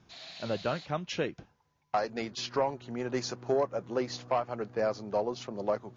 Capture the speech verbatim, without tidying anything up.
and they don't come cheap. It needs strong community support, at least five hundred thousand dollars from the local